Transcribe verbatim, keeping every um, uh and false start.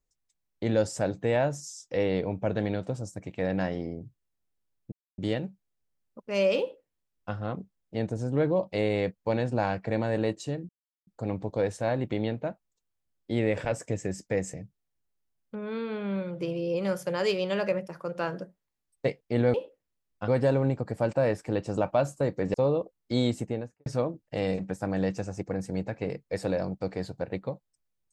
y los salteas eh, un par de minutos hasta que queden ahí bien. Ok. Ajá. Y entonces luego eh, pones la crema de leche con un poco de sal y pimienta y dejas que se espese. Mm, divino, suena divino lo que me estás contando. Sí, y luego, luego ya lo único que falta es que le echas la pasta y pues ya todo. Y si tienes queso, eh, pues también le echas así por encimita, que eso le da un toque súper rico.